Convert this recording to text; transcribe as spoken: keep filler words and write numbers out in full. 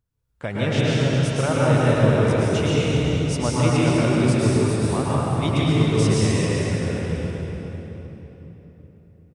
Конечно, странное такое развлечение. Смотрите, как люди используют ума, видимо, население.